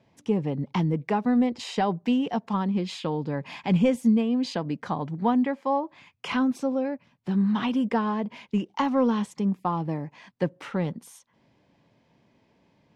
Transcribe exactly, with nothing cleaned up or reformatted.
given, and the government shall be upon his shoulder, and his name shall be called Wonderful, Counselor, the Mighty God, the Everlasting Father, the Prince